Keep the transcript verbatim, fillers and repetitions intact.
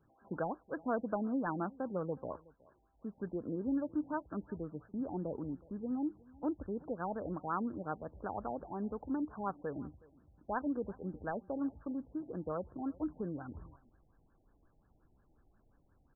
Zu Gast ist heute bei mir Jana Stadlolobow. Sie studiert Medienwissenschaft und Philosophie an der Uni Tübingen und dreht gerade im Rahmen ihrer Bachelorarbeit einen Dokumentarfilm. Darin geht es um die Gleichstellungspolitik in Deutschland und Finnland.